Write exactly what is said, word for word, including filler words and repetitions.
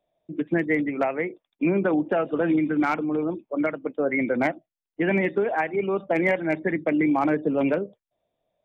கிருஷ்ண ஜெயந்தி விழாவை மிகுந்த உற்சாகத்துடன் இன்று நாடு முழுவதும் கொண்டாடப்பட்டு வருகின்றனர். இதனையடுத்து அரியலூர் தனியார் நர்சரி பள்ளி மாணவ செல்வங்கள்